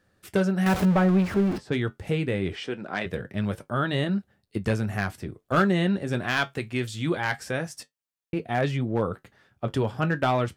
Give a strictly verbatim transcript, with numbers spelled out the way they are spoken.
It doesn't happen bi-weekly, so your payday shouldn't either. And with EarnIn, it doesn't have to. EarnIn is an app that gives you access to pay as you work up to one hundred dollars